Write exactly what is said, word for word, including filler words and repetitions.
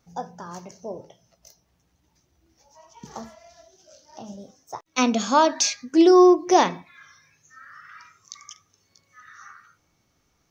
a cardboard of any size, and hot glue gun.